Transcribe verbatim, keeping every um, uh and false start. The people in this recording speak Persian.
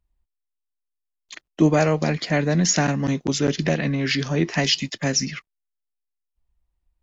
دو برابر کردن سرمایهگذاری در انرژیهای تجدیدپذیر